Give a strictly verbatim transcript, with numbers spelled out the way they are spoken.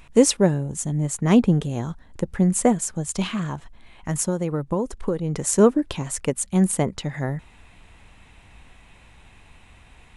This rose and this nightingale the princess was to have, and so they were both put into silver caskets and sent to her.